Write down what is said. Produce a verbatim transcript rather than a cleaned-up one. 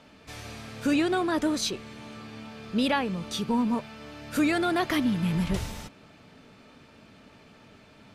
冬の魔導士、未来も希望も冬の中に眠る。